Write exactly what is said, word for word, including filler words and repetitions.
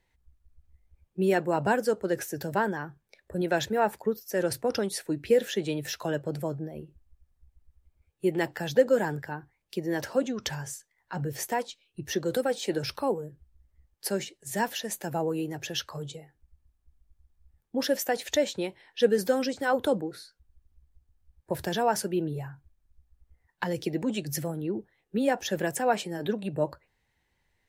Mia była bardzo podekscytowana, ponieważ miała wkrótce rozpocząć swój pierwszy dzień w szkole podwodnej. Jednak każdego ranka, kiedy nadchodził czas, aby wstać i przygotować się do szkoły, coś zawsze stawało jej na przeszkodzie. Muszę wstać wcześnie, żeby zdążyć na autobus, powtarzała sobie Mia. Ale kiedy budzik dzwonił, Mia przewracała się na drugi bok